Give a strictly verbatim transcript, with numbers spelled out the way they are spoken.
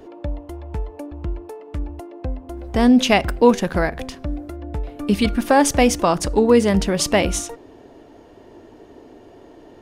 Then check autocorrect. If you'd prefer spacebar to always enter a space,